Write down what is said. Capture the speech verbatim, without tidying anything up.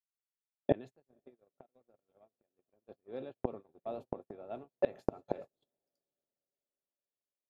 En este sentido, cargos de relevancia en diferentes niveles fueron ocupados por ciudadanos extranjeros.